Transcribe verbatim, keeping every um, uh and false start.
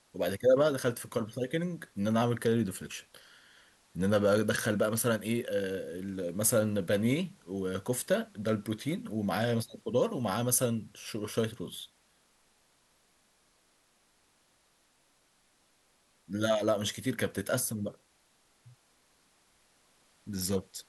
وبعد كده بقى دخلت في الكارب سايكلينج ان انا اعمل كالوري ديفليكشن. ان انا بقى ادخل بقى مثلا ايه آه، ال- مثلا بانيه وكفته ده البروتين، ومعاه مثلا خضار، ومعاه مثلا ش- شويه رز. لا لا مش كتير، كانت بتتقسم بقى. بالظبط.